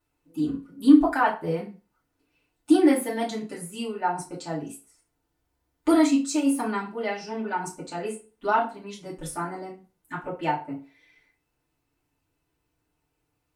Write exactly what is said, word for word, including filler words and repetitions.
timp. Din păcate, tindem să mergem târziu la un specialist. Până și cei somnambuli ajung la un specialist doar trimiși de persoanele apropiate.